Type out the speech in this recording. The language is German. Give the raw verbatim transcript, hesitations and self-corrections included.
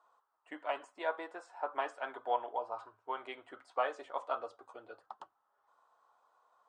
Typ eins Diabetes hat meist angeborene Ursachen, wohingegen Typ zwei sich oft anders begründet.